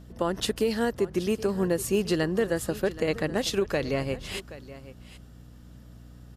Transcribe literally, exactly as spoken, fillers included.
पहुंच चुके हाँ ते दिल्ली तो हुण असीं जलंधर दा सफ़र तय करना शुरू कर लिया है।